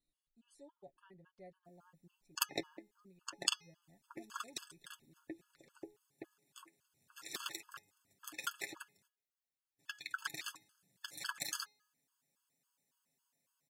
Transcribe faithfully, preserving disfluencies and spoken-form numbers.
You saw what kind of dead alive meeting there, and nobody took you seriously.